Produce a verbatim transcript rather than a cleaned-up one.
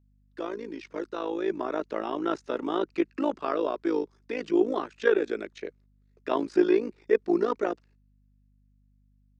ભૂતકાળની નિષ્ફળતાઓએ મારા તણાવના સ્તરમાં કેટલો ફાળો આપ્યો તે જોવું આશ્ચર્યજનક છે. કાઉન્સેલિંગ એ પુનઃપ્રાપ્ત